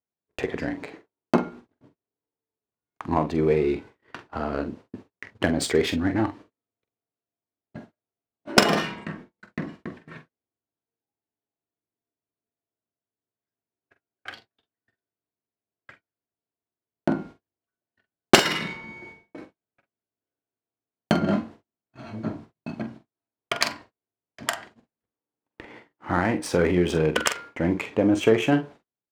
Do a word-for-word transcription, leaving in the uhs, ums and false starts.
take a drink. I'll do a uh, demonstration right now. All right, so here's a drink demonstration.